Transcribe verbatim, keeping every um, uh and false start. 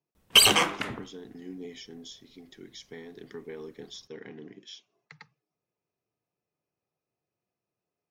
Represent new nations seeking to expand and prevail against their enemies.